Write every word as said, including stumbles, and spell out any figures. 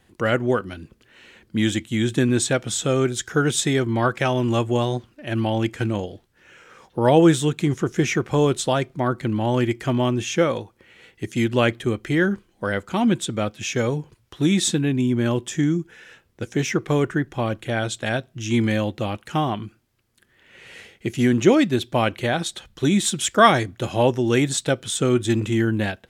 Brad Wortman. Music used in this episode is courtesy of Mark Allen Lovewell and Molly Knoll. We're always looking for Fisher poets like Mark and Molly to come on the show. If you'd like to appear or have comments about the show, please send an email to the Fisher Poetry Podcast at gmail dot com. If you enjoyed this podcast, please subscribe to haul the latest episodes into your net.